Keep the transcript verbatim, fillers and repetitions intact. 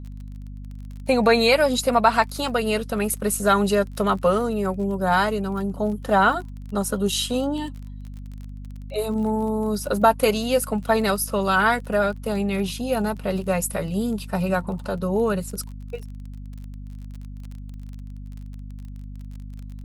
Tem o banheiro, a gente tem uma barraquinha banheiro também, se precisar um dia tomar banho em algum lugar e não a encontrar. Nossa duchinha. Temos as baterias com painel solar para ter a energia, né? Para ligar Starlink, carregar computador, essas coisas.